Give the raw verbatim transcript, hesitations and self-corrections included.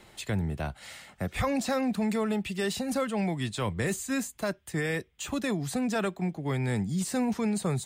시간입니다. 평창 동계올림픽의 신설 종목이죠. 매스 스타트의 초대 우승자를 꿈꾸고 있는 이승훈 선수